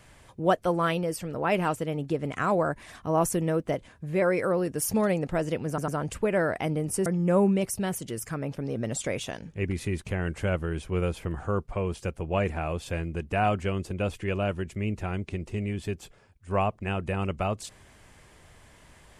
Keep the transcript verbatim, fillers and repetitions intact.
what the line is from the White House at any given hour. I'll also note that very early this morning, the president was on Twitter and insisted there are no mixed messages coming from the administration. A B C's Karen Travers with us from her post at the White House. And the Dow Jones Industrial Average, meantime, continues its drop, now down about